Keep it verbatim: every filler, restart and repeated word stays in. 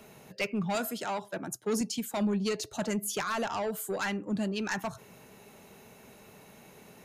decken häufig auch, wenn man es positiv formuliert, Potenziale auf, wo ein Unternehmen einfach